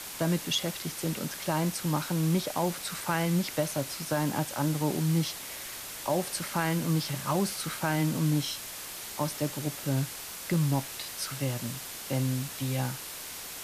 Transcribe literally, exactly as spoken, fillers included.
damit beschäftigt sind, uns klein zu machen, nicht aufzufallen, nicht besser zu sein als andere, um nicht aufzufallen, um nicht rauszufallen, um nicht aus der Gruppe gemobbt zu werden, wenn wir